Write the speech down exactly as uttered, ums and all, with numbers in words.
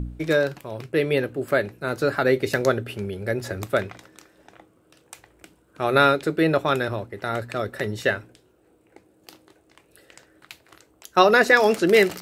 一个哦背面的部分，那这是它的一个相关的品名跟成分。好，那这边的话呢，哈，给大家稍微看一下。好，那现在王子面